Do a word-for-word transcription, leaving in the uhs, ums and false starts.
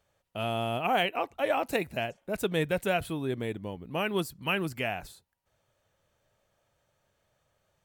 Uh, all right, I'll I'll take that. That's a made. That's absolutely a made moment. Mine was mine was gas.